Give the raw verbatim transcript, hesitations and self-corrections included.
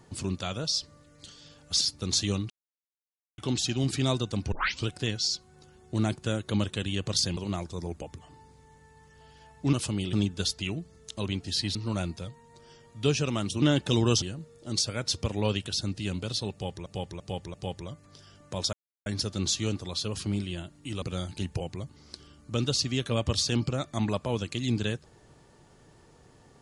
enfrontades, les tensions, com si d'un final de temporada tractés un acte que marcaria per sempre d'un altre del poble. Una família nit d'estiu, el vint-i-sis noranta, dos germans d'una calorosa, encegats per l'odi que sentien vers el poble, poble, poble, poble, pels anys de tensió entre la seva família i la d'aquell poble, van decidir acabar per sempre amb la pau d'aquell indret